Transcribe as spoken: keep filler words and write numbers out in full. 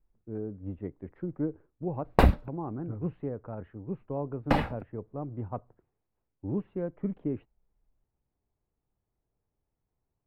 e, diyecektir. Çünkü bu hat tamamen evet. Rusya'ya karşı, Rus doğalgazına karşı yapılan bir hat. Rusya, Türkiye